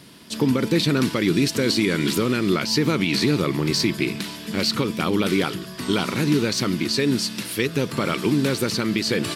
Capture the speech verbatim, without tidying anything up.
Es converteixen en periodistes i ens donen la seva visió del municipi. Escolta Aula Dial, la ràdio de Sant Vicenç feta per alumnes de Sant Vicenç.